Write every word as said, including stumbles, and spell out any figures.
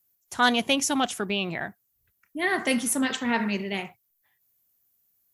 Tanya, thanks so much for being here. Yeah, thank you so much for having me today.